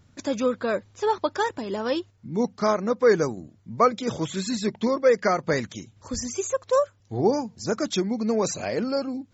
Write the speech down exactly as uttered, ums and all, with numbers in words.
ته جوړ کړ. څه وخت به کار پیلوئ؟ موږ کار نه پیلوو بلکې خصوصي سکتور به کار پیل کړي. خصوصي سکتور؟ هو ځکه چې موږ نه وسایل لرو